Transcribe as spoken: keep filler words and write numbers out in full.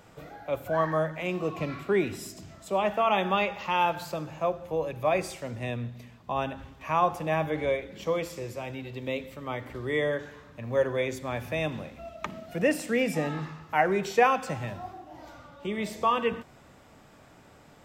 a former Anglican priest. So I thought I might have some helpful advice from him on how to navigate choices I needed to make for my career and where to raise my family. For this reason, I reached out to him. He responded